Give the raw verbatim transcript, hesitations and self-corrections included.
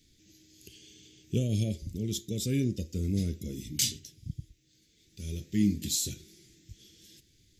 Jaha, olisikohan se iltateen aika, ihmiset? Täällä Pinkissä.